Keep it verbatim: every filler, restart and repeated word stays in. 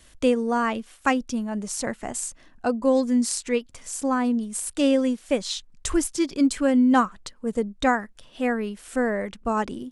They lie fighting on the surface, a golden-streaked, slimy, scaly fish twisted into a knot with a dark, hairy, furred body.